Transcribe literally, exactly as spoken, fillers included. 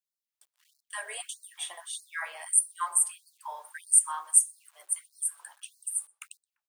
The reintroduction of Sharia is a long-standing goal for Islamist movements in Muslim countries.